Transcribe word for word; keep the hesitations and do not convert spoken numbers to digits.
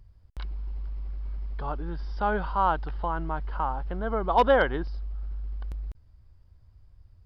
God, it is so hard to find my car. I can never remember. Oh, there it is.